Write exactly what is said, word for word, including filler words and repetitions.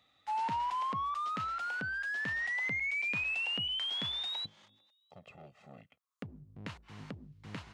Control freak.